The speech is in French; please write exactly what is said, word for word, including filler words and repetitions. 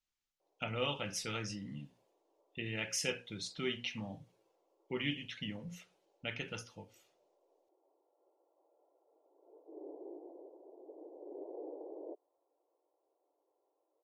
Alors elle se résigne et accepte stoïquement, au lieu du triomphe, la catastrophe.